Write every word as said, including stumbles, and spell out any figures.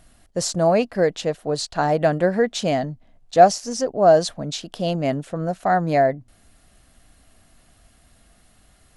The snowy kerchief was tied under her chin, just as it was when she came in from the farmyard.